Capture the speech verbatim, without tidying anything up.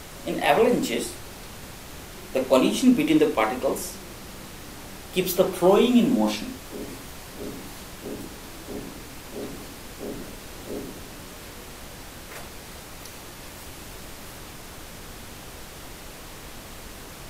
In avalanches, the collision between the particles keeps the throwing in motion.